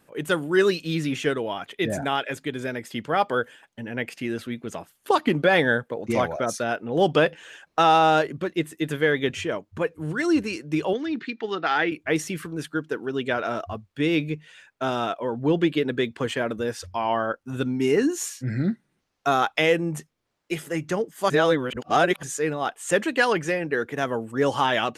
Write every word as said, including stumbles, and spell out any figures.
It's a really easy show to watch. It's yeah. not as good as N X T proper, and N X T this week was a fucking banger, but we'll yeah, talk about that in a little bit. Uh, but it's it's a very good show. But really, the the only people that I, I see from this group that really got a, a big uh, or will be getting a big push out of this are The Miz. Mm-hmm. Uh, and if they don't fuck Ellie, I'm saying a lot. Cedric Alexander could have a real high up